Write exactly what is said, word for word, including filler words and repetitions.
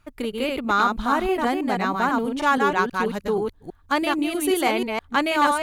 ક્રિકેટમાં ભારે રન બનાવવાનું ચાલુ રાખ્યું હતું અને ન્યૂઝીલેન્ડ અને